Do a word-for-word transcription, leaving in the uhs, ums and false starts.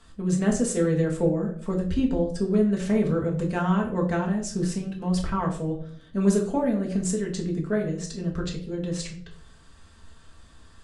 It was necessary, therefore, for the people to win the favor of the god or goddess who seemed most powerful and was accordingly considered to be the greatest in a particular district.